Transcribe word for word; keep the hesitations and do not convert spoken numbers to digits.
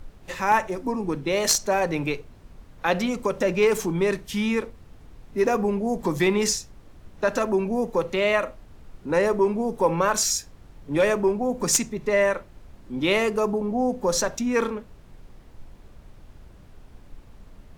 ha e ɓurgo destade nge. adi ko tagefu mercure, ɗiɗaɓu ngu ko Venus, tataɓu ngu ko Terre, nayaɓu ngu ko Mars, njoyaɓu ngu ko Jupiter, njeegaɓu ngu ko Saturne,